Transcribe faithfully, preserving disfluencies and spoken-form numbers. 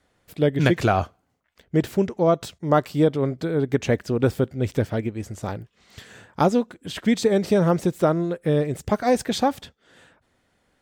geschickt. Na klar. Mit Fundort markiert und äh, gecheckt. So, das wird nicht der Fall gewesen sein. Also Quietscheentchen haben es jetzt dann äh, ins Packeis geschafft.